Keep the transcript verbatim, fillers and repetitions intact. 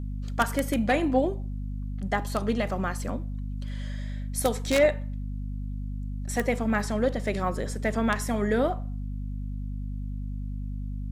Parce que c'est bien beau d'absorber de l'information, sauf que cette information-là te fait grandir. Cette information-là